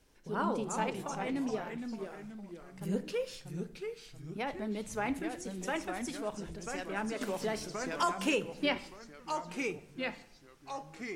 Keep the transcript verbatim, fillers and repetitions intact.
So wow, um die wow, Zeit die vor Zeit einem, vor Jahr. einem Jahr. Wirklich? Wirklich? Ja, mit zweiundfünfzig, ja, zweiundfünfzig Wochen. Das Jahr. Wir haben ja vielleicht. Okay. Ja. Okay. Ja. Okay.